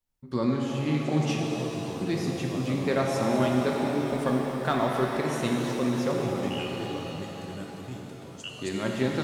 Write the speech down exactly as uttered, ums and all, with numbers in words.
Planos de conteúdo, esse tipo de interação ainda com conforme o canal for crescendo exponencialmente. Porque não adianta